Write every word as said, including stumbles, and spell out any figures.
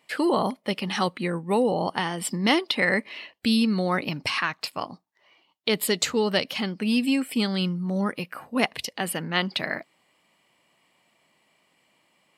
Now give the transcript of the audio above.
tool that can help your role as mentor be more impactful. It's a tool that can leave you feeling more equipped as a mentor.